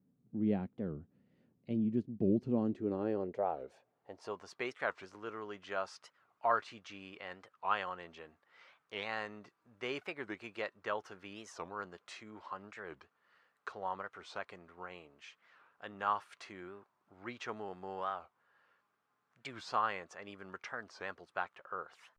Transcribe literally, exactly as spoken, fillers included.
reactor, and you just bolt it onto an ion drive. And so the spacecraft is literally just R T G and ion engine. And they figured we could get delta V somewhere in the two hundred kilometer per second range, enough to reach Oumuamua, do science, and even return samples back to Earth.